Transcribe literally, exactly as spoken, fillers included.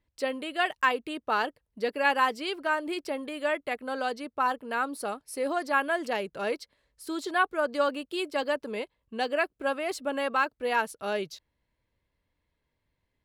Chandigarh IT park, जकरा Rajiv Gandhi Chandigarh technology park नामसँ सेहो जानल जाइत अछि, सूचना प्रौद्योगिकी जगतमे नगरक प्रवेश बनयबाक प्रयास अछि।